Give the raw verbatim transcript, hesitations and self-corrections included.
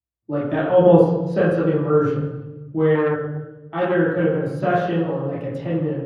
like that almost sense of immersion where either it could have been a session or like a ten minute